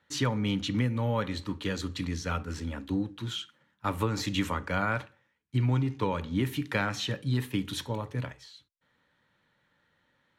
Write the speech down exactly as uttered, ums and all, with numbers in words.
inicialmente menores do que as utilizadas em adultos, avance devagar e monitore eficácia e efeitos colaterais.